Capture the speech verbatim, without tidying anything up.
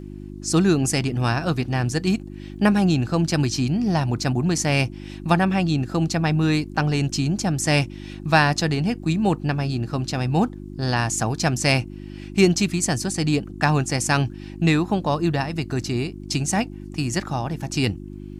Số lượng xe điện hóa ở Việt Nam rất ít. Năm hai nghìn không trăm mười chín là một trăm bốn mươi xe, vào năm hai nghìn không trăm hai mươi tăng lên chín trăm xe và cho đến hết quý một năm hai nghìn không trăm hai mươi mốt là sáu trăm xe. Hiện chi phí sản xuất xe điện cao hơn xe xăng, nếu không có ưu đãi về cơ chế, chính sách thì rất khó để phát triển.